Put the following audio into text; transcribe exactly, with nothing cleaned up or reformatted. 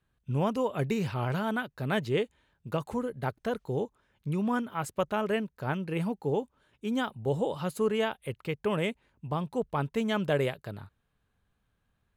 ᱱᱚᱶᱟ ᱫᱚ ᱟᱹᱰᱤ ᱦᱟᱦᱟᱲᱟ ᱟᱱᱟᱜ ᱠᱟᱱᱟ ᱡᱮ ᱜᱟᱹᱠᱷᱩᱲ ᱰᱟᱠᱛᱟᱨ ᱠᱚ ᱧᱩᱢᱟᱱ ᱦᱟᱥᱯᱟᱛᱟᱞ ᱨᱮᱱ ᱠᱟᱱ ᱨᱮᱦᱚᱸ ᱠᱚ ᱤᱧᱟᱹᱜ ᱵᱚᱦᱚᱜ ᱦᱟᱹᱥᱩ ᱨᱮᱭᱟᱜ ᱮᱴᱠᱮᱴᱚᱬᱮ ᱵᱟᱝᱠᱚ ᱯᱟᱱᱛᱮ ᱧᱟᱢ ᱫᱟᱲᱮᱭᱟᱜ ᱠᱟᱱᱟ ᱾